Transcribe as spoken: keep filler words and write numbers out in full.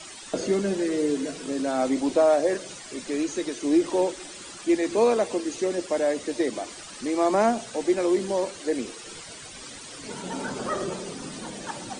De la, de la diputada Hertz, que dice que su hijo tiene todas las condiciones para este tema. Mi mamá opina lo mismo de mí.